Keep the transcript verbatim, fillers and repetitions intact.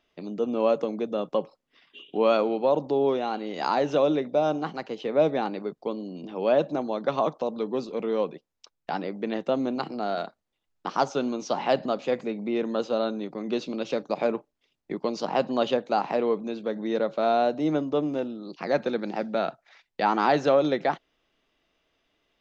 من ضمن هواياتهم جدا الطبخ. و- وبرضه يعني عايز اقول لك بقى ان احنا كشباب يعني بتكون هواياتنا موجهة اكتر للجزء الرياضي. يعني بنهتم ان احنا نحسن من صحتنا بشكل كبير، مثلا يكون جسمنا شكله حلو، يكون صحتنا شكلها حلو بنسبة كبيرة. فدي من ضمن الحاجات اللي بنحبها. يعني عايز اقول لك